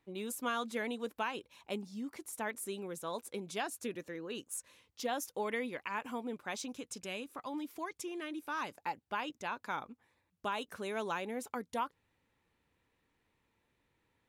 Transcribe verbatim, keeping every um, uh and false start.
New Smile Journey with Byte, and you could start seeing results in just two to three weeks. Just order your at-home impression kit today for only fourteen ninety-five at byte dot com. Byte clear aligners are doc-